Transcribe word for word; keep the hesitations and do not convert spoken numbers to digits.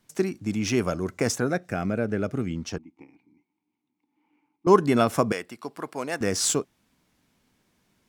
dirigeva l'orchestra da camera della provincia di Terni. L'ordine alfabetico propone adesso